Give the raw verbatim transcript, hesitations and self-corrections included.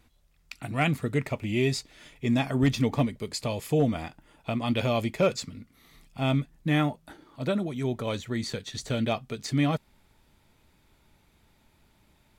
and ran for a good couple of years in that original comic book style format um, under Harvey Kurtzman. Um, now, I don't know what your guys' research has turned up, but to me, I